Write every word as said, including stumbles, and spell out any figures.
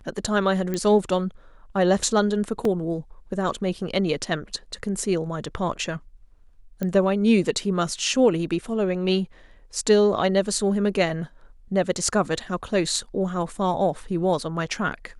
At the time I had resolved on, I left London for Cornwall without making any attempt to conceal my departure. And though I knew that he must surely be following me, still I never saw him again, never discovered how close or how far off he was on my track.